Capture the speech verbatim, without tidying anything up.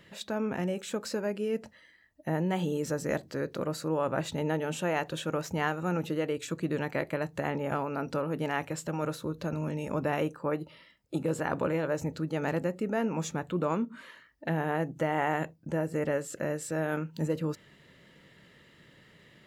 Olvastam elég sok szövegét, nehéz azért őt oroszul olvasni, egy nagyon sajátos orosz nyelv van, úgyhogy elég sok időnek el kellett telnie onnantól, hogy én elkezdtem oroszul tanulni odáig, hogy igazából élvezni tudjam eredetiben, most már tudom, de, de azért ez, ez, ez egy hosszú.